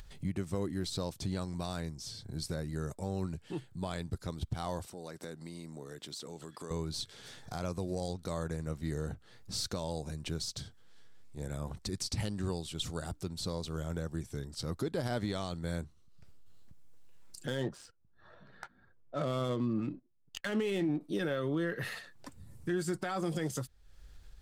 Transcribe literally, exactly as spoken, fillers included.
you devote yourself to young minds is that your own mind becomes powerful, like that meme where it just overgrows out of the walled garden of your skull and just, you know, its tendrils just wrap themselves around everything. So good to have you on, man. Thanks. Um, I mean, you know, we're there's a thousand things to